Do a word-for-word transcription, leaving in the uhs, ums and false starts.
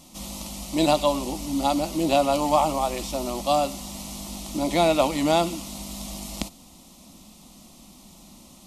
منها قوله منها ما يروى عنه عليه السلام قال: من كان له إمام